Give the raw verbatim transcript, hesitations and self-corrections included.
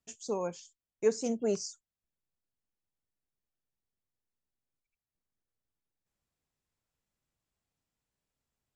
pessoas. Eu sinto isso.